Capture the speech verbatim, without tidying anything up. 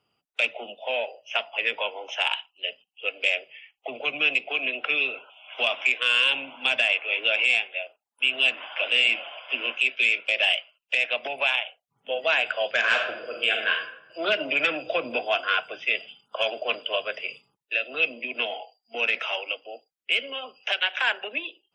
ไปคุ้มครองทรัพยากรของชาติและส่วนแบ่งกลุ่มคนเมืองอีกคนหนึ่งคือพวกที่หามาได้ด้วยเรือแห้งแล้วมีเงินก็เลยซื้อรถที่ตัวเองไปได้แต่ก็บ่ไหวบ่ไหวเขาไปหากลุ่มคนมีอำนาจเงินอยู่นำคนบ่ฮอด ห้าเปอร์เซ็นต์ ของคนทั่วประเทศแล้วเงินอยู่นอกบ่ได้เข้าระบบเห็นบ่ธนาคารบ่มี